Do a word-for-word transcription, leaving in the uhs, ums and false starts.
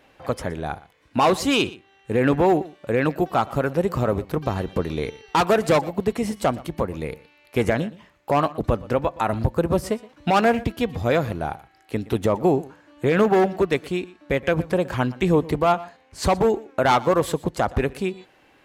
ଛାଡ଼ିଲା। ମାଉସୀ ରେଣୁ ବୋଉ ରେଣୁକୁ କାଖରେ ଧରି ଘର ଭିତରୁ ବାହାରି ପଡ଼ିଲେ। ଆଗରେ ଜଗକୁ ଦେଖି ସେ ଚମକି ପଡ଼ିଲେ। କେଜାଣି କ'ଣ ଉପଦ୍ରବ ଆରମ୍ଭ କରିବ ସେ। ମନରେ ଟିକିଏ ଭୟ ହେଲା। କିନ୍ତୁ ଜଗୁ ରେଣୁ ବୋଉଙ୍କୁ ଦେଖି ପେଟ ଭିତରେ ଘାଣ୍ଟି ହେଉଥିବା ସବୁ ରାଗ ରୋଷକୁ ଚାପି ରଖି